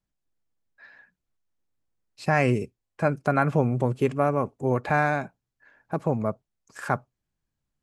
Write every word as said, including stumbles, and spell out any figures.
ใช่ตอนตอนนั้นผมผมคิดว่าแบบโอ้ถ้าถ้าผมแบบขับ